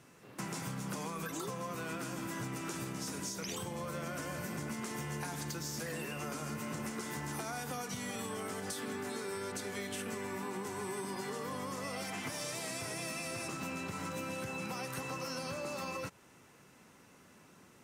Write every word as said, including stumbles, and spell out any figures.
On the corner, since a quarter after seven, I thought you were too good to be true. And then my cup of love